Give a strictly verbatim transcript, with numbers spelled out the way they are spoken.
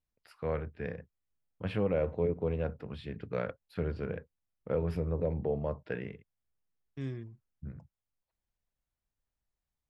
使われて、まあ、将来はこういう子になってほしいとか、それぞれ親御さんの願望もあったり、うん。うん、